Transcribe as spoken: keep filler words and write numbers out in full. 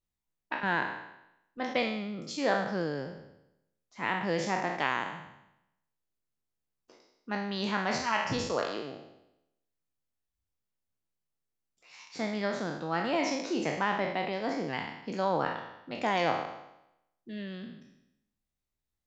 อ่า มันเป็นชื่ออำเภอ ช อำเภอชาตการ มันมีธรรมชาติที่สวยอยู่ ฉันมีรถส่วนตัว เนี่ย ฉันขี่จากบ้านไปแป๊บเดียวก็ถึงแล้ว พิษณุโลกอะ ไม่ไกลหรอก อืม